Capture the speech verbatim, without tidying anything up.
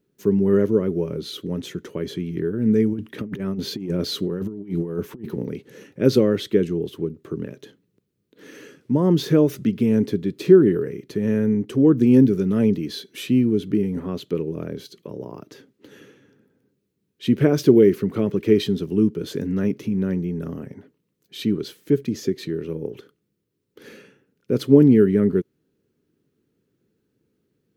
from wherever I was once or twice a year, and they would come down to see us wherever we were frequently, as our schedules would permit. Mom's health began to deteriorate, and toward the end of the nineties, she was being hospitalized a lot. She passed away from complications of lupus in nineteen ninety-nine. She was fifty-six years old. That's one year younger